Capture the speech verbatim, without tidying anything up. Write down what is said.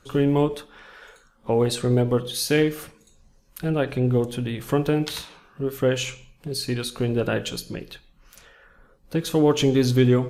screen mode. Always remember to save, and I can go to the front end, refresh, and see the screen that I just made. Thanks for watching this video.